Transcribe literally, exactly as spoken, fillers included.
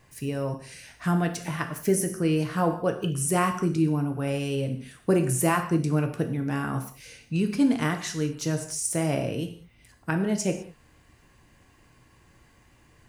feel, how much how, physically, how what exactly do you want to weigh, and what exactly do you want to put in your mouth. You can actually just say, I'm going to take